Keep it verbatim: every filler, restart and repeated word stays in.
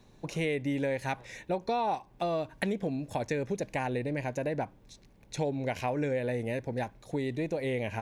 โอเคดีเลยครับแล้วก็เอ่ออันนี้ผมขอเจอผู้จัดการเลยได้ไหมครับจะได้แบบชมกับเขาเลยอะไรอย่างเงี้ยผมอยากคุยด้วยตัวเองอะครับ